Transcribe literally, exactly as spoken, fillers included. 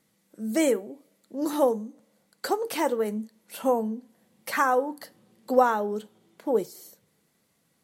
fyw, nghlwm, cwm cerwyn, rhwng, cawg, gwawr, pwyth.